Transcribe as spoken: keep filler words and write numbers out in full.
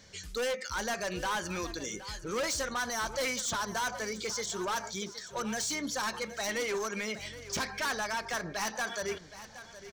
तो एक अलग अंदाज में उतरे। रोहित शर्मा ने आते ही शानदार तरीके से शुरुआत की और नसीम शाह के पहले ओवर में छक्का लगाकर बेहतर तरीके